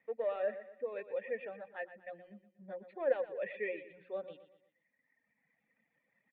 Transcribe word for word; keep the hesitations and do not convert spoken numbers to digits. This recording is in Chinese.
如果作为博士生的话，能能做到博士，已经说明